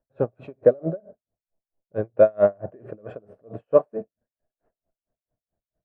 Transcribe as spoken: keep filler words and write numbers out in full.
مفيش الكلام ده، انت هتقفل يا باشا الاستيراد الشخصي